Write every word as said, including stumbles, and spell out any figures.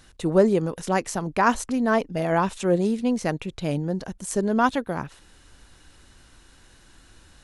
To William it was like some ghastly nightmare after an evening's entertainment at the cinematograph.